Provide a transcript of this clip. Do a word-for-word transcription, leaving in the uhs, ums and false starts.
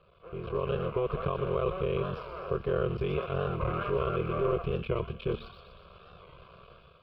He's run in both the Commonwealth Games for Guernsey and he's run in the European Championships.